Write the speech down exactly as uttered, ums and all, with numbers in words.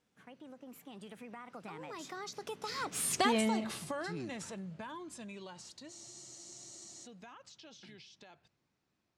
Crepey looking skin due to free radical damage. Oh my gosh, look at that. Skin. That's like firmness and bounce and elasticity. So that's just your step